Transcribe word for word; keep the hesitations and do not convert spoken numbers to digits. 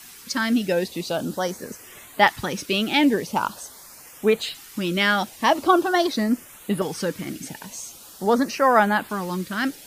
time he goes to certain places. That place being Andrew's house, which we now have confirmation is also Penny's house. I wasn't sure on that for a long time.